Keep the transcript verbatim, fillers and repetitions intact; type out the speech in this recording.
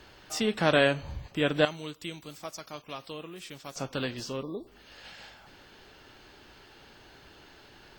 care pierdea mult timp în fața calculatorului și în fața televizorului.